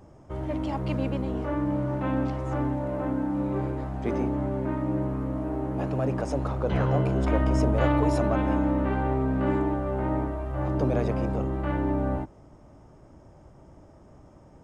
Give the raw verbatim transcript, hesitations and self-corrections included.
लड़की आपकी बीवी नहीं है। प्रीति, मैं तुम्हारी कसम खाकर कहता हूँ कि उस लड़की से मेरा कोई संबंध नहीं है। अब तो मेरा यकीन करो।